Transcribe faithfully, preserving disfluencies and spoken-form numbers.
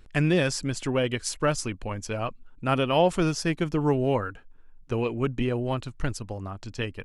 And this, Mister Wegg expressly points out, not at all for the sake of the reward, though it would be a want of principle not to take it.